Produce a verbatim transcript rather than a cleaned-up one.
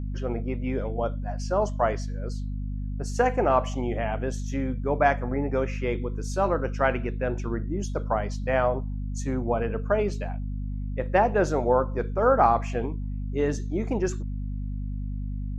is going to give you and what that sales price is. The second option you have is to go back and renegotiate with the seller to try to get them to reduce the price down to what it appraised at. If that doesn't work, the third option is you can just